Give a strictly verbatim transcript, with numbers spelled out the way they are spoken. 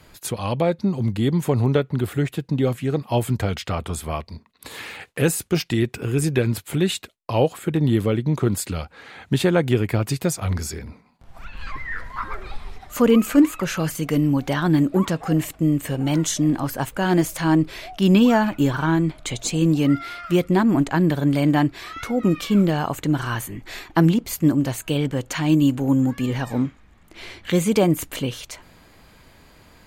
zu arbeiten, umgeben von hunderten Geflüchteten, die auf ihren Aufenthaltsstatus warten. Es besteht Residenzpflicht, auch für den jeweiligen Künstler. Michaela Giericke hat sich das angesehen. Vor den fünfgeschossigen, modernen Unterkünften für Menschen aus Afghanistan, Guinea, Iran, Tschetschenien, Vietnam und anderen Ländern toben Kinder auf dem Rasen, am liebsten um das gelbe Tiny-Wohnmobil herum. Residenzpflicht.